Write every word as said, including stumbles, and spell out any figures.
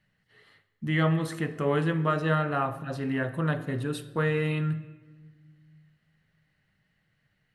Digamos que todo es en base a la facilidad con la que ellos pueden